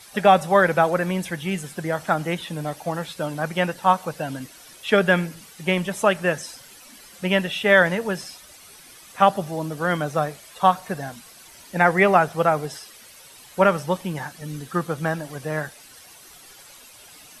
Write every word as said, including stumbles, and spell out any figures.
to God's Word about what it means for Jesus to be our foundation and our cornerstone. And I began to talk with them and showed them the game just like this. Began to share, and it was palpable in the room as I talked to them. And I realized what I was what I was looking at in the group of men that were there.